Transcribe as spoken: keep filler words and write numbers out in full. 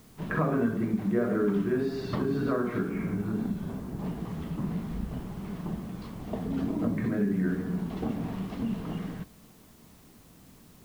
covenanting together, this this is our church. This is, I'm committed here.